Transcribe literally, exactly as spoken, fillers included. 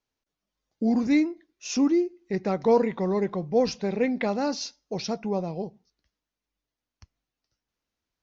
Urdin, zuri eta gorri koloreko bost errenkadaz osatua dago.